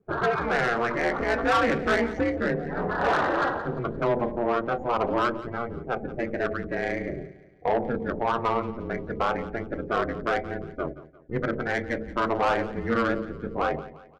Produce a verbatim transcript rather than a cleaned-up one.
Yes, ma'am. Like, I can't tell you, trade secrets. Using the pill before, that's a lot of work, you know, you just have to take it every day. It alters your hormones and makes your body think that it's already pregnant, so even if an egg gets fertilized, the uterus is just like,